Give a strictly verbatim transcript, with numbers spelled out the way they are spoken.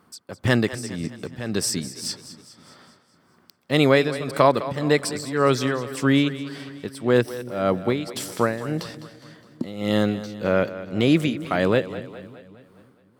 appendices. appendices. Anyway, this one's called Appendix zero zero three. It's with uh, Waste Friend and uh, Navy Pilot.